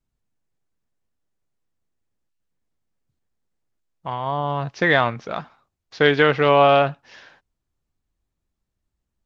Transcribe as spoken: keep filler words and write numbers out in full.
哦，这个样子啊，所以就是说，